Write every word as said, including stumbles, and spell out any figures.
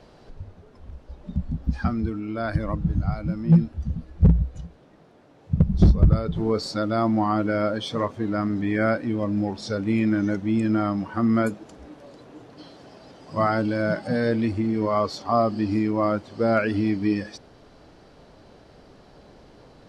الحمد لله رب العالمين، الصلاة والسلام على أشرف الأنبياء والمرسلين نبينا محمد وعلى آله وأصحابه وأتباعه بإحسان.